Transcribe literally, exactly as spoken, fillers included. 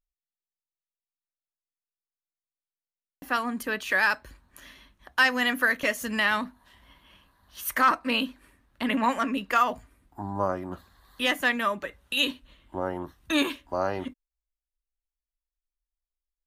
I fell into a trap. I went in for a kiss and now he's got me and he won't let me go. Mine. Yes, I know, but... Mine. Mine.